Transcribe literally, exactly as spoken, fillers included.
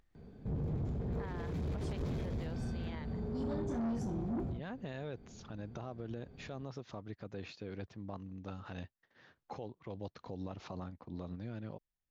Ha, o şekilde diyorsun yani. Yani evet, hani daha böyle şu an nasıl fabrikada işte üretim bandında hani kol robot kollar falan kullanılıyor. Hani o